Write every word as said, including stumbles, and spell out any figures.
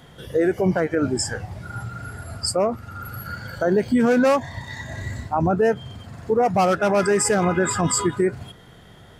এরকম টাইটেল দিছে। সো তাইলে কি হইল, আমাদের পুরো বারোটা বাজাইছে আমাদের সংস্কৃতির।